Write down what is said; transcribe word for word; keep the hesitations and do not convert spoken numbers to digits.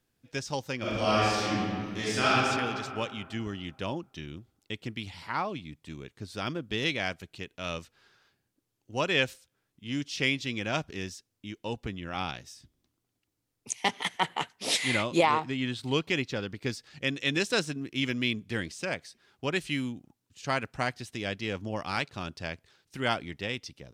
this whole thing applies to it's not necessarily just what you do or you don't do. It can be how you do it, because I'm a big advocate of what if you changing it up is you open your eyes. You know, yeah. that you just look at each other, because and, and this doesn't even mean during sex. What if you try to practice the idea of more eye contact throughout your day together?